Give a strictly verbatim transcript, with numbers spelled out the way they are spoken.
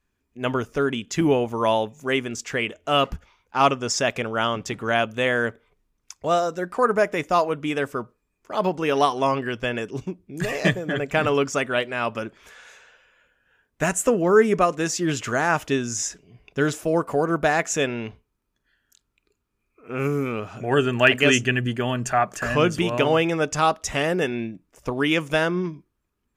number thirty-two overall. Ravens trade up out of the second round to grab their, well, their quarterback they thought would be there for probably a lot longer than it, than it kind of looks like right now. But that's the worry about this year's draft is there's four quarterbacks and ugh, more than likely going to be going top ten. Could be well. going in the top ten, and three of them